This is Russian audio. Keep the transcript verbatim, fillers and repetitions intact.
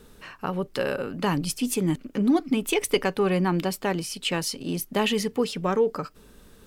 А вот, да, действительно, нотные тексты, которые нам достались сейчас из, даже из эпохи барокко,